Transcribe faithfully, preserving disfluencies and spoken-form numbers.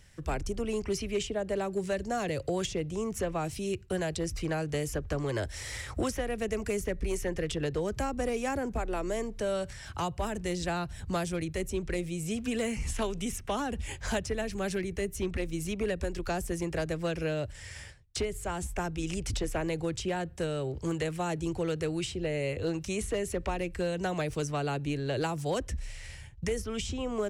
partidului, inclusiv ieșirea de la guvernare. O ședință va fi în acest final de săptămână. U S R vedem că este prins între cele două tabere, iar în Parlament apar deja majorități imprevizibile sau dispar aceleași majorități imprevizibile, pentru că astăzi, într-adevăr, ce s-a stabilit, ce s-a negociat undeva dincolo de ușile închise, se pare că n-a mai fost valabil la vot. Dezlușim